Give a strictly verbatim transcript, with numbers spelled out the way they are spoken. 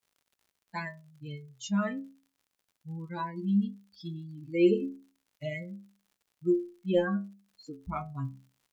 Tandiancai, Murali Pillai, and Rupiah Suparman.